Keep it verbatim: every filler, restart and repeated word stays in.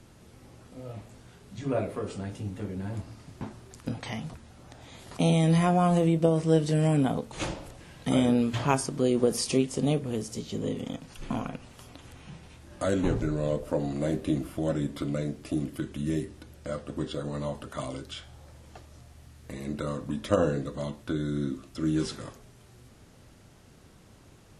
Uh, July first, nineteen thirty-nine. Okay. And how long have you both lived in Roanoke? And possibly what streets and neighborhoods did you live in on? I lived in Roanoke from nineteen forty to nineteen fifty-eight, after which I went off to college and uh, returned about uh, three years ago.